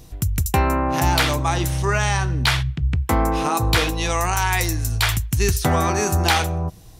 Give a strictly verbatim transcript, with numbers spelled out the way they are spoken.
Hello my friend, open your eyes, this world is not